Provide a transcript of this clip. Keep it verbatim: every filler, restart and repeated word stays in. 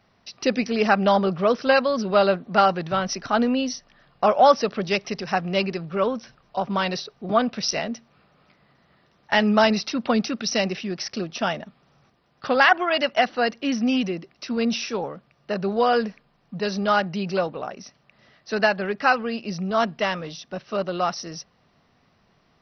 typically have normal growth levels well above advanced economies, are also projected to have negative growth of minus one percent and minus two point two percent if you exclude China. Collaborative effort is needed to ensure that the world does not deglobalize, so that the recovery is not damaged by further losses